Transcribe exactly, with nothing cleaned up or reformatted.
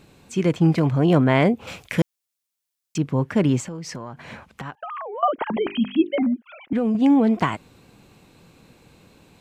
机的听众朋友们，可以博客里搜索打，用英文打